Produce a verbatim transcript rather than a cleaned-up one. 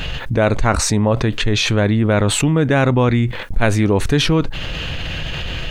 در تقسیمات کشوری و رسوم درباری پذیرفته شد